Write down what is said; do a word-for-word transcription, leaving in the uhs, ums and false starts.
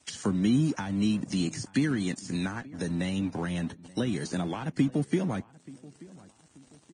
For me, I need the experience, not the name brand players. And a lot of people feel like